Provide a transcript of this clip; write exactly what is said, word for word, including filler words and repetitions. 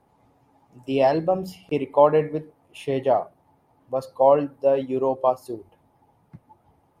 The albums he recorded with Sheza was called the Europa Suite.